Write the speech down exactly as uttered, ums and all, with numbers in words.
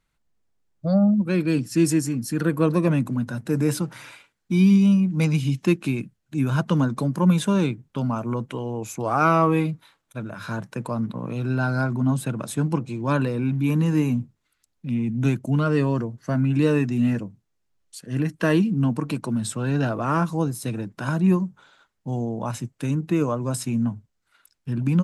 Oh, ok, ok. Sí, sí, sí, sí, recuerdo que me comentaste de eso y me dijiste que ibas a tomar el compromiso de tomarlo todo suave, relajarte cuando él haga alguna observación, porque igual él viene de, eh, de cuna de oro, familia de dinero. O sea, él está ahí no porque comenzó desde abajo, de secretario o asistente o algo así, no. Él vino